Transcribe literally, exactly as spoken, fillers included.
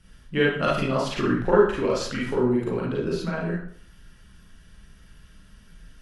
You have nothing else to report to us before we go into this matter?